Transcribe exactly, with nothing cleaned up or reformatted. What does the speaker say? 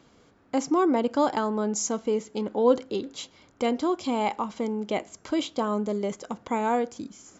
As more medical ailments surface in old age, dental care often gets pushed down the list of priorities.